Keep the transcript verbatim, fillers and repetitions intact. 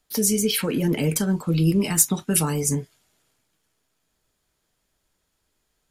musste sie sich vor ihren älteren Kollegen erst noch beweisen.